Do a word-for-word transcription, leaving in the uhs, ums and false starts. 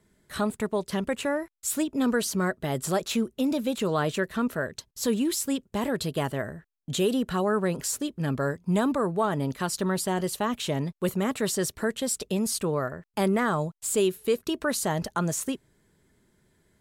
Comfortable temperature? Sleep Number Smart Beds let you individualize your comfort so you sleep better together. J D Power ranks Sleep Number number one in customer satisfaction with mattresses purchased in-store. And now, save fifty percent on the Sleep